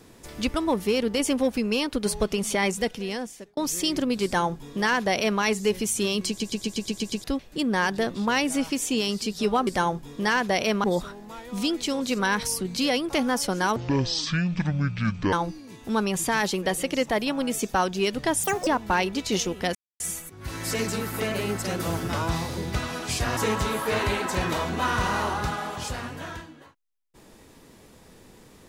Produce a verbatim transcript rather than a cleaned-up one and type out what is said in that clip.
de promover o desenvolvimento dos potenciais da criança com síndrome de Down. Nada é mais deficiente e nada mais eficiente que o amor. Down. Nada é mais. vinte e um de março, Dia Internacional da Síndrome de Down. Uma mensagem da Secretaria Municipal de Educação e a P A I de Tijucas. Ser diferente é normal. Ser diferente é normal.